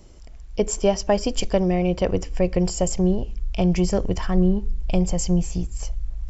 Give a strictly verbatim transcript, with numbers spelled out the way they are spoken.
It's their spicy chicken marinated with fragrant sesame and drizzled with honey and sesame seeds.